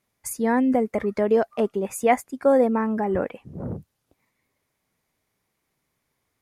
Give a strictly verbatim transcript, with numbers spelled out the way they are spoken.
del territorio eclesiástico de Mangalore.